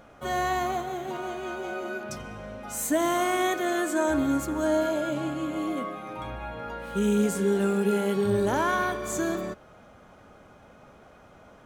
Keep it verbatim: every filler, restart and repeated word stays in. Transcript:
That Santa's on his way. He's loaded lots of